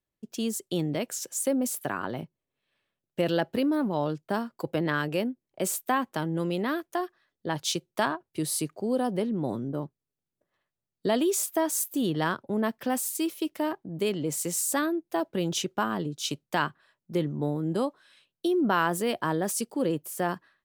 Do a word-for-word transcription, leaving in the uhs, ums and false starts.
Commodities Index semestrale. Per la prima volta Copenaghen è stata nominata la città più sicura del mondo. La lista stila una classifica delle sessanta principali città del mondo in base alla sicurezza